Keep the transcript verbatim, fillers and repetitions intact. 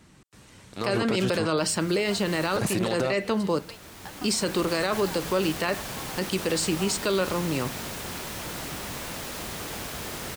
No, Cada membre de l'Assemblea General tindrà dret a un vot i s'atorgarà vot de qualitat a qui presidisca la reunió.